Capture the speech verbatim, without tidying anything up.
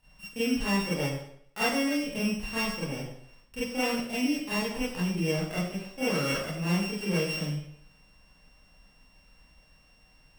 Impossible, utterly impossible, to form any adequate idea of the horror of my situation.